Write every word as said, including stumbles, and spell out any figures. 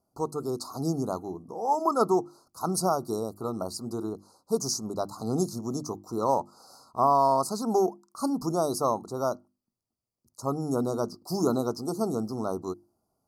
포토계의 장인이라고 너무나도 감사하게 그런 말씀들을 해주십니다. 당연히 기분이 좋고요. 어, 사실 뭐 한 분야에서 제가 전 연예가 구 연예가 중에 현 연중 라이브